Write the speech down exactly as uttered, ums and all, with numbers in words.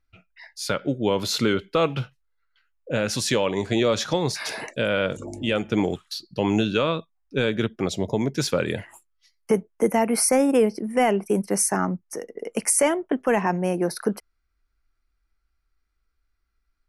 så här, oavslutad eh, social ingenjörskonst eh, gentemot de nya eh, grupperna som har kommit till Sverige. Det, det där du säger är ett väldigt intressant exempel på det här med just kultur.